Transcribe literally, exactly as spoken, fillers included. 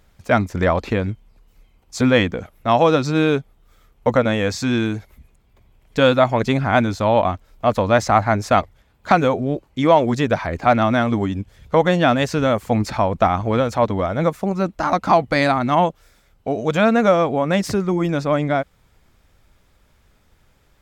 这样子聊天之类的。然后或者是我可能也是就是在黄金海岸的时候啊，然后走在沙滩上，看着无一望无际的海滩，然后那样录音。可我跟你讲，那次真的风超大，我真的超突然，那个风真的大到靠北啦。然后我我觉得那个我那次录音的时候应该。